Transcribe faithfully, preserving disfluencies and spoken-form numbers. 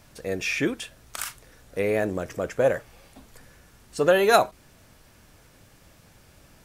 and shoot, and much, much better. So there you go.